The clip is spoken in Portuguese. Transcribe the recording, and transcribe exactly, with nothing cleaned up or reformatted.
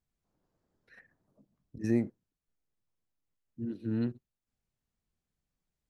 Dizem Uhum.